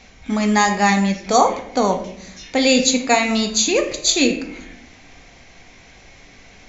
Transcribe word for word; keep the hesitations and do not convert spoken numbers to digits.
Мы ногами топ-топ, плечиками чик-чик.